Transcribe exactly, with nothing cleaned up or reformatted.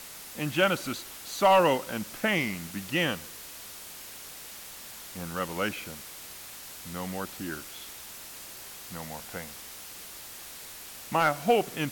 In Genesis, sorrow and pain begin. In Revelation, no more tears, no more pain. My hope in